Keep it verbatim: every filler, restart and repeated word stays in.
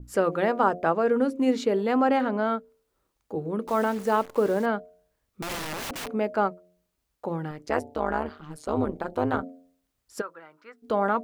सगळें वातावरणूच निर्शेल्लें मरे हांगां. कोण कोणाक जाप करना, मेळनात एकामेकांक, कोणाच्याच तोंडार हांसो म्हणटा तो ना. सगळ्यांचींच तोंडां